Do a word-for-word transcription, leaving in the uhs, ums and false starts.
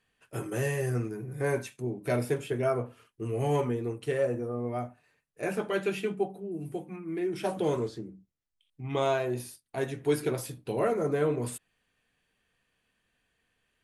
a man, né? Tipo, o cara sempre chegava, um homem, não quer, blá, blá, blá. Essa parte eu achei um pouco, um pouco meio chatona, assim. Mas aí depois que ela se torna, né, uma